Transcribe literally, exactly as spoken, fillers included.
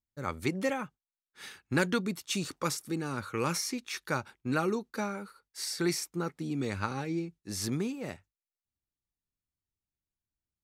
teda vidra, na dobytčích pastvinách lasička, na lukách s listnatými háji zmije.